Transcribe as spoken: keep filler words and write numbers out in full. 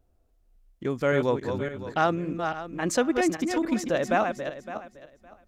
You're very welcome. Um, and so we're going to be talking today about